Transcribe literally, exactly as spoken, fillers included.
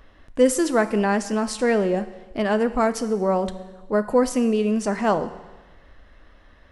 This is recognized in Australia and other parts of the world where coursing meetings are held.